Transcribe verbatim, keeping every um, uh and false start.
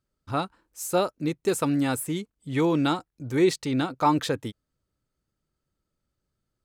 ಸ ನಿತ್ಯಸಂನ್ಯಾಸೀ ಯೋ ನ ದ್ವೇಷ್ಟಿ ನ ಕಾಂಕ್ಷತಿ।